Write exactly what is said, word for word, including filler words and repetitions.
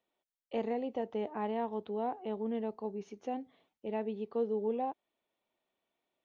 Errealitate areagotua eguneroko bizitzan erabiliko dugula uste dut.